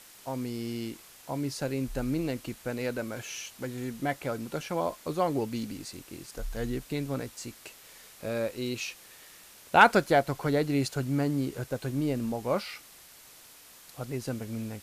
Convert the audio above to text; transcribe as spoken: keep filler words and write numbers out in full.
ami, ami szerintem mindenképpen érdemes, vagy meg kell, hogy mutassam, az angol bé bé cé készítette. Egyébként van egy cikk, és láthatjátok, hogy egyrészt, hogy mennyi, tehát hogy milyen magas, hadd nézzem meg mindenki